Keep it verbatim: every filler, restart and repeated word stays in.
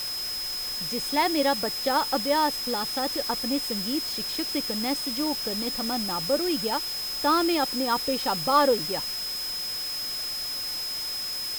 जिसलै मेरा बच्चा अभ्यास क्लासा च अपने संगीत शिक्षक दे कन्नै सैह्योग करने थमां नाबर होई गेआ तां में अपने आपे शा बाह्‌र होई गेआ।